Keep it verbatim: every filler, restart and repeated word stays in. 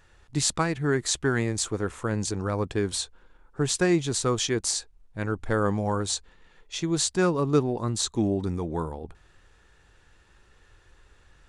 Despite her experience with her friends and relatives, her stage associates, and her paramours, she was still a little unschooled in the world.